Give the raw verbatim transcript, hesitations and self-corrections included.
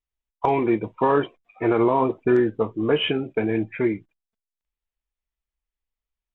only the first in a long series of missions and intrigues.